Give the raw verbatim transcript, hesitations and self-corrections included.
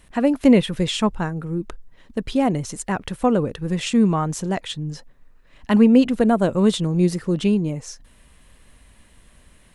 Having finished with his Chopin group, the pianist is apt to follow it with his Schumann selections, and we meet with another original musical genius.